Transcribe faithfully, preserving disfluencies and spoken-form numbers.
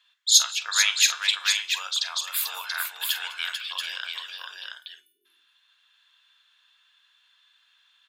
Such arrangements worked out beforehand between the employer and employer.